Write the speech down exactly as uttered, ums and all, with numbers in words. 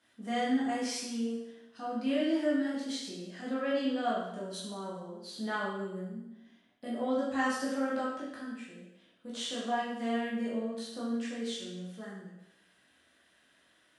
Then I see how dearly Her Majesty had already loved those marvels, now ruined, and all the past of her adopted country, which survived there in the old stone tracery of Llandaff.